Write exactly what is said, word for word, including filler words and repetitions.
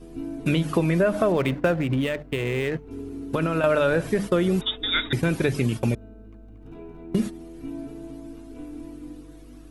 Mi comida favorita diría que es... Bueno, la verdad es que soy un poco entre sí mi comida